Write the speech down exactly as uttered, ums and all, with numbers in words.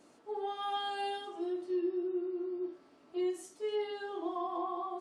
while the dew is still on